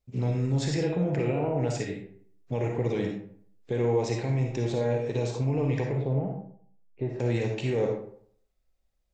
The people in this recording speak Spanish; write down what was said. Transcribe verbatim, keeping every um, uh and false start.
No, no sé si era como un programa o una serie, no recuerdo bien, pero básicamente, o sea, eras como la única persona que sabía que iba